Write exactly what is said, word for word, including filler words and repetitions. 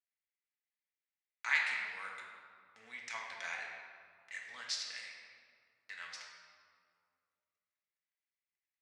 I can work. We talked about it at lunch today, and I was